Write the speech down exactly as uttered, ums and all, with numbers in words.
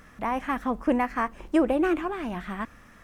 ได้ค่ะขอบคุณนะคะอยู่ได้นานเท่าไหร่อะคะ